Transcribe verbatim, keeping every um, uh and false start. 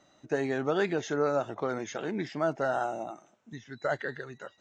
את העגל. ברגע שלא הלך הכל הישרים, נשמעת, נשמתה הקרקע מתחת.